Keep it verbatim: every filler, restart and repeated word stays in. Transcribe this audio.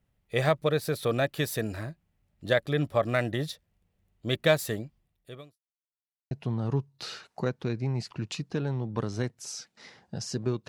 ଏହାପରେ ସେ Sonakshi Sinha, Jacqueline Fernandes, Mika Singh ଏବଂ на Рут, което е един изключителен образец